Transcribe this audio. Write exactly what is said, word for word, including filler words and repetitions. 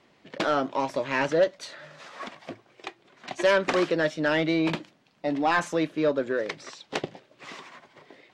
um, also has it. Sam Fleek in nineteen ninety. And lastly, Field of Dreams.